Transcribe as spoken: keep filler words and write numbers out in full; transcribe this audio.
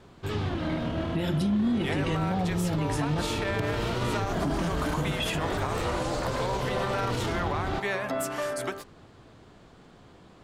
Verdini est également mis en examen pour corruption.